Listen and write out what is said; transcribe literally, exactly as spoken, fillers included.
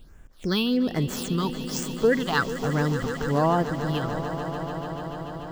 Flame and smoke spurted out around the broad wheel.